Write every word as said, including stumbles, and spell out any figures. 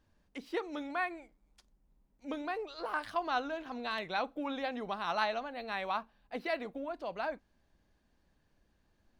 ไอ้เหี้ยมึงแม่งมึงแม่งลากเข้ามาเรื่องทำงานอีกแล้วกูเรียนอยู่มหาลัยแล้วมันยังไงวะไอ้เหี้ยเดี๋ยวกูก็จบแล้ว